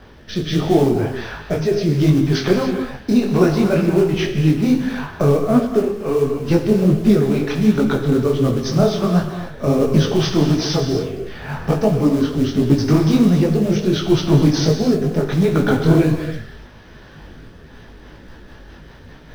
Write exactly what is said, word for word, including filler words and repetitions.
Психолога, отец Евгений Пискарев и Владимир Львович Леви, автор, я думаю, первая книга, которая должна быть названа «Искусство быть собой». Потом было «Искусство быть другим», но я думаю, что «Искусство быть собой» — это та книга, которая